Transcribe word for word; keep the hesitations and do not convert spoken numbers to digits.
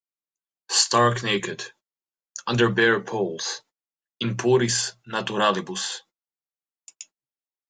Stark naked, under bare poles, in podis naturalibus.